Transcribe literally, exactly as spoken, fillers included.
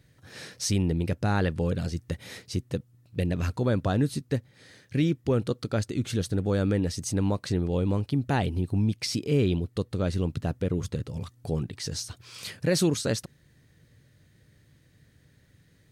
sinne, minkä päälle voidaan sitten, sitten mennä vähän kovempaa. Ja nyt sitten riippuen totta kai sitten yksilöstä ne voidaan mennä sitten sinne maksimivoimaankin päin, niin kuin miksi ei, mutta totta kai silloin pitää perusteet olla kondiksessa. Resursseista.